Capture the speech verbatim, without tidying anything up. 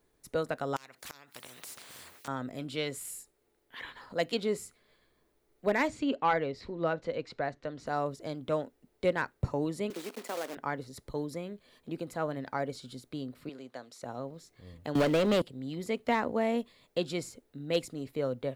It builds like a lot of confidence. Um, and just, I don't know, like it just, when I see artists who love to express themselves and don't, they're not posing, because you can tell like an artist is posing, and you can tell when an artist is just being freely themselves. Mm. And when they make music that way, it just makes me feel different.